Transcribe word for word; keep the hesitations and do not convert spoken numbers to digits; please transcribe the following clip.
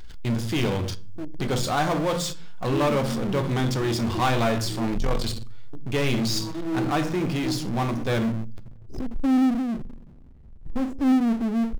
in the field, because I have watched a lot of documentaries and highlights from George's games, and I think he's one of them.